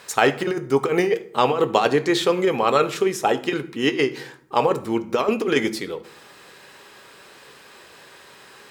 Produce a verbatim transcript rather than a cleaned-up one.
সাইকেলের দোকানে আমার বাজেটের সঙ্গে মানানসই সাইকেল পেয়ে আমার দুর্দান্ত লেগেছিল।